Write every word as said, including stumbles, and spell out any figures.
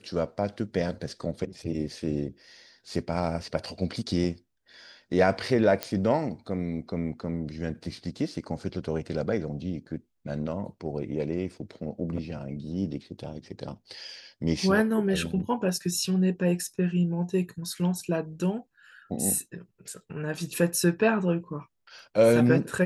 tu vas pas te perdre parce qu'en fait, c'est, c'est, c'est pas, c'est pas trop compliqué. Et après l'accident, comme, comme, comme je viens de t'expliquer, c'est qu'en fait, l'autorité là-bas, ils ont dit que maintenant, pour y aller, il faut prendre, obliger un guide, et cetera, et cetera. Mais sinon, Ouais, non, mais je euh, comprends parce que si on n'est pas expérimenté et qu'on se lance là-dedans, mm, mm. c'est- on a vite fait de se perdre, quoi. Ça peut Euh, être très